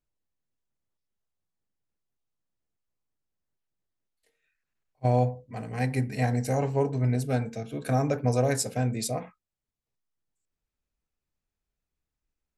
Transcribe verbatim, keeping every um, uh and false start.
اه، ما انا معاك جدا. يعني تعرف برضو بالنسبه انت بتقول كان عندك مزرعه سفان دي، صح؟